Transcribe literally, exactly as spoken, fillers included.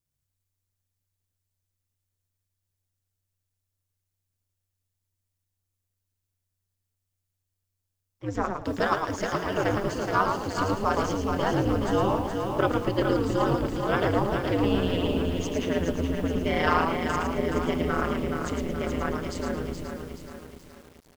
Esatto, però se in questo caso possiamo fare sì, l'alloggio, però proprio dell'ozono particolare no, perché mi dispiacerebbe proprio l'idea degli animali, degli animali che sono